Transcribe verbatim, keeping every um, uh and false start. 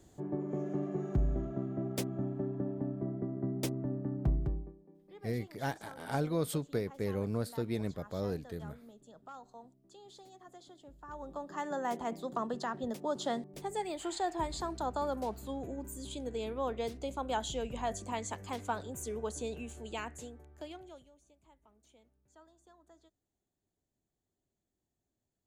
Eh, a- a- algo supe, pero no estoy bien empapado del tema. 媒体爆红，今日深夜他在社群发文公开了来台租房被诈骗的过程。他在脸书社团上找到了某租屋资讯的联络人，对方表示由于还有其他人想看房，因此如果先预付押金，可拥有优先看房权。小林贤武在这。